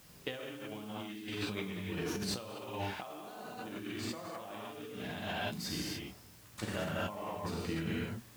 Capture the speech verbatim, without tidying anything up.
everyone is beginning with. So I want to start by looking at, see, the hormones of beauty.